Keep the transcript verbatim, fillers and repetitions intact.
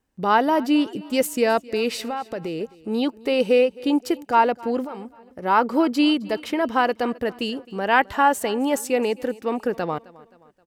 बालाजी इत्यस्य पेश्वा पदे नियुक्तेः किञ्चित्कालपूर्वं, राघोजी दक्षिणभारतं प्रति मराठा सैन्यस्य नेतृत्वं कृतवान्।